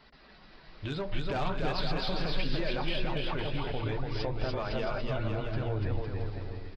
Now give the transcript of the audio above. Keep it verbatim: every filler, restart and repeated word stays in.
Deux ans plus tard, l'association s'affiliait à l'archipel Santa Maria et à Monterrey.